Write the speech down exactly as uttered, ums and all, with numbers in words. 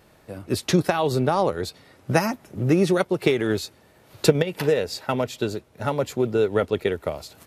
yeah. is two thousand dollars. That these replicators, to make this, how much does it? How much would the replicator cost?